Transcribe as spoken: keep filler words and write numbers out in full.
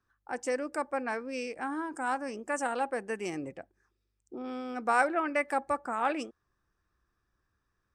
ఆ చెరువు కప్ప నవ్వి, "ఆహా! కాదు, ఇంకా చాలా పెద్దది" అందిట. హ్మ్. బావిలో ఉండే కప్ప కాళ్ళు